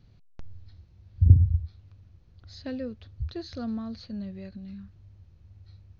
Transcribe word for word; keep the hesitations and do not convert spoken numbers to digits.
салют ты сломался наверное